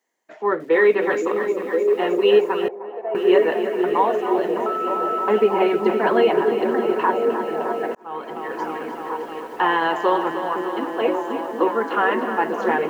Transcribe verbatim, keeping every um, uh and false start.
for very different sources, and we have the idea that a molecule in I behave differently and have different capacities in your cells. Uh, cells are formed in place over time by the surrounding